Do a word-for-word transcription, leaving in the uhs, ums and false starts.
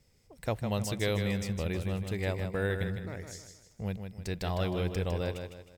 a couple months ago, me and some buddies went up to Gatlinburg and nice. went, went did Dollywood, did all that